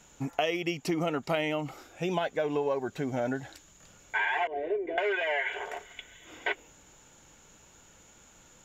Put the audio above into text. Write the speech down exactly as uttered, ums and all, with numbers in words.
eighty, two hundred pound. He might go a little over two hundred. I let him go there.